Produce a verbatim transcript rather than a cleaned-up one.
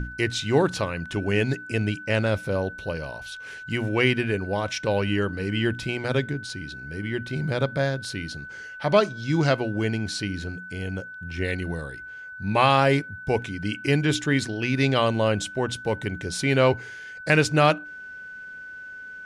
It's your time to win in the N F L playoffs. You've waited and watched all year. Maybe your team had a good season. Maybe your team had a bad season. How about you have a winning season in January? MyBookie, the industry's leading online sportsbook and casino. And it's not